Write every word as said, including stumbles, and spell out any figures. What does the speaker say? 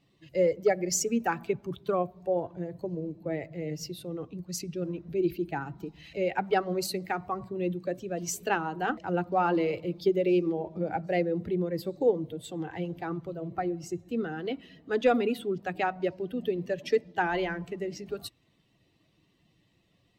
eh, di aggressività che purtroppo eh, comunque eh, si sono in questi giorni verificati. Eh, abbiamo messo in campo anche un'educativa di strada alla quale eh, chiederemo eh, a breve un primo resoconto, insomma è in campo da un paio di settimane, ma già mi risulta che abbia potuto intercettare anche delle situazioni